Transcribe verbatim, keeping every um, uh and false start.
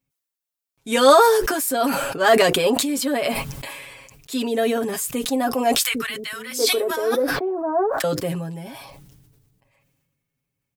ようこそ我が研究所へ。君のような素敵な子が来てくれて嬉しいわ。とてもね。